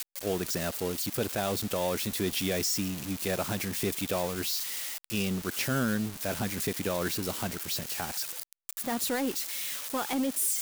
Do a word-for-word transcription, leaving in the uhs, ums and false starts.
old example, if you put one thousand dollars into a G I C, you get one hundred fifty dollars in return. That one hundred fifty dollars is one hundred percent taxable. That's right. Well, and it's